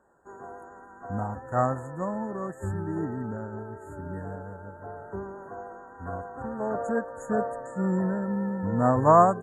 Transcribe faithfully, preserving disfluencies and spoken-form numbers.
na każdą roślinę śnieg, na kloczek przed kinem, na lat.